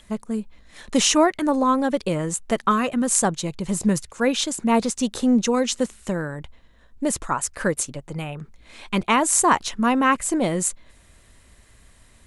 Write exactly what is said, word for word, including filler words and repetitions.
The short and the long of it is that I am a subject of His Most Gracious Majesty King George the Third. Miss Pross curtsied at the name. And as such, my maxim is,